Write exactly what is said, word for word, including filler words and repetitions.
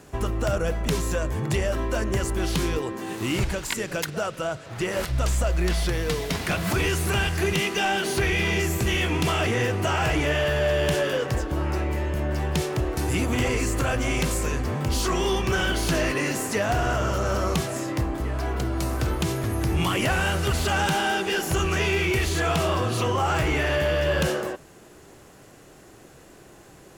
Торопился, где-то не спешил, и как все когда-то где-то согрешил. Как быстро книга жизни моей тает, и в ней страницы шумно шелестят. Моя душа весны еще желает